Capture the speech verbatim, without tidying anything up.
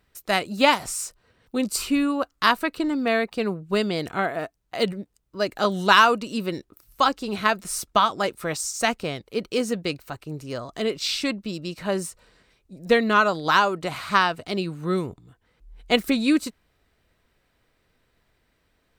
that, yes, when two African-American women are uh, ad- like allowed to even fucking have the spotlight for a second, it is a big fucking deal. And it should be, because they're not allowed to have any room. And for you to